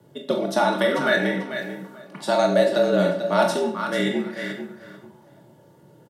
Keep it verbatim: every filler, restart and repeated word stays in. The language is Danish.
Dokumentaren Valomanden. Så er der en mand, der hedder Martin med i den.